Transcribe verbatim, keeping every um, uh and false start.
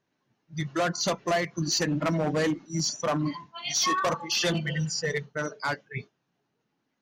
The blood supply to the centrum ovale is from the superficial middle cerebral artery.